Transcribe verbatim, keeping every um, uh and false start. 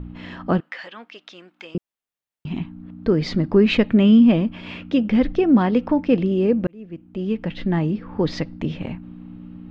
और घरों की कीमतें हैं, तो इसमें कोई शक नहीं है कि घर के मालिकों के लिए बड़ी वित्तीय कठिनाई हो सकती है।